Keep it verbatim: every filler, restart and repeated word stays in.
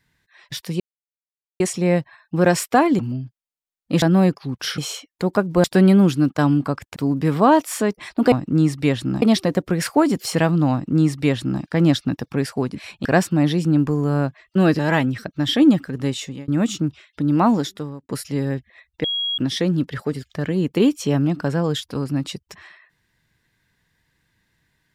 что если вырастали ему, и оно и к лучшему, то как бы, что не нужно там как-то убиваться. Ну, конечно, неизбежно. Конечно, это происходит все равно, неизбежно. Конечно, это происходит. И как раз в моей жизни было, ну, это в ранних отношениях, когда еще я не очень понимала, что после первых отношений приходят вторые и третьи, а мне казалось, что, значит,